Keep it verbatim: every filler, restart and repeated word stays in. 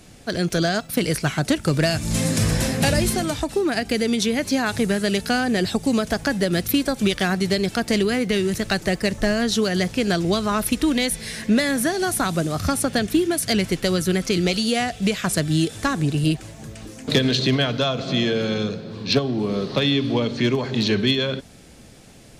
الانطلاق في الإصلاحات الكبرى. رئيس الحكومة أكد من جهتها عقب هذا اللقاء أن الحكومة تقدمت في تطبيق عدد النقاط الواردة بوثيقة كرتاج، ولكن الوضع في تونس ما زال صعبا، وخاصة في مسألة التوازنات المالية بحسب تعبيره. كان اجتماع دار في جو طيب وفي روح إيجابية.